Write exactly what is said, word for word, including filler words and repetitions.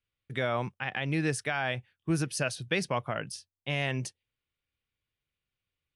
ago, I, I knew this guy who was obsessed with baseball cards. And